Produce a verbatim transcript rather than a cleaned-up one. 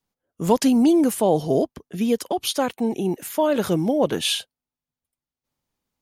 Wat yn myn gefal holp, wie it opstarten yn feilige moadus.